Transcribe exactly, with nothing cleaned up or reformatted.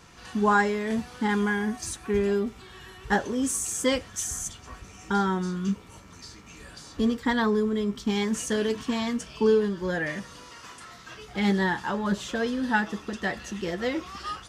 wire, hammer, screw, at least six um, any kind of aluminum cans, soda cans, glue, and glitter. And uh, I will show you how to put that together.